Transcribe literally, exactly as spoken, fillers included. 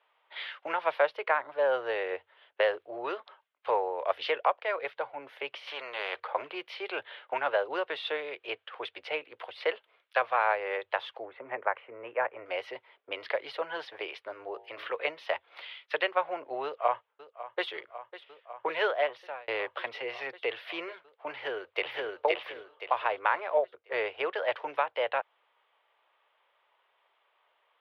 Hun har for første gang været, øh, været ude på officiel opgave, efter hun fik sin øh, kongelige titel. Hun har været ude at besøge et hospital i Bruxelles, der, var, øh, der skulle simpelthen vaccinere en masse mennesker i sundhedsvæsenet mod influenza. Så den var hun ude og, og besøge. Hun hed altså øh, prinsesse Delphine. Hun hed Delphine, Delphine og har i mange år øh, hævdet, at hun var datter